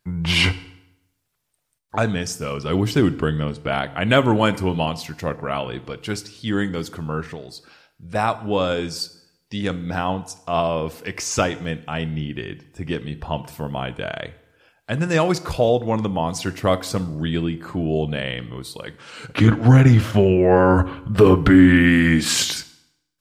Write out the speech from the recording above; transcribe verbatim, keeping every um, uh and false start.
J. I miss those. I wish they would bring those back. I never went to a monster truck rally, but just hearing those commercials, that was the amount of excitement I needed to get me pumped for my day. And then they always called one of the monster trucks some really cool name. It was like, get ready for the beast.